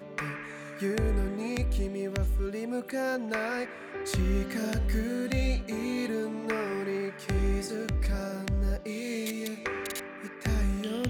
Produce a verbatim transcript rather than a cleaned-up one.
言うのに君は振り向かない。近くにいるのに気づかない。痛いよ